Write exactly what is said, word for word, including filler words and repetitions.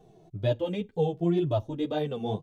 বেতনিত ঔ পৰিল বাসুদেৱায় নমঃ।